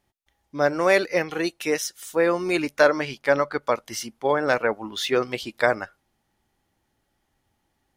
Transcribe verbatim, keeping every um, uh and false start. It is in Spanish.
Manuel Enríquez fue un militar mexicano que participó en la Revolución mexicana.